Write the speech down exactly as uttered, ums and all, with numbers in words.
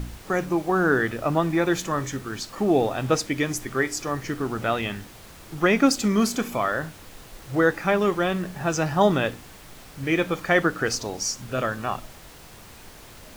Spread the word among the other stormtroopers. Cool, and thus begins the Great Stormtrooper Rebellion. Rey goes to Mustafar, where Kylo Ren has a helmet made up of kyber crystals that are not.